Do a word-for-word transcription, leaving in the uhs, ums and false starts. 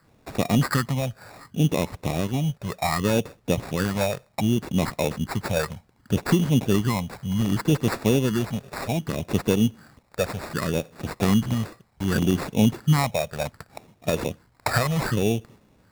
Veranstaltungen und auch darum, die Arbeit der Feuerwehr gut nach außen zu zeigen. Das Ziel von Träger und Ziel ist es, das Feuerwehrwesen so darzustellen, dass es für alle verständlich, ehrlich und nahbar bleibt. Also keine Show,